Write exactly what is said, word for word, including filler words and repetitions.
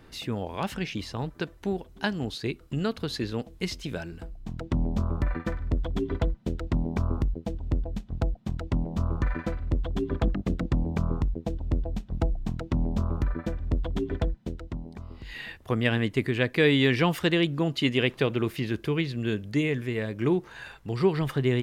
rafraîchissante pour annoncer notre saison estivale. Premier invité que j'accueille, Jean-Frédéric Gontier, directeur de l'Office de tourisme de D L V Agglo. Bonjour Jean-Frédéric.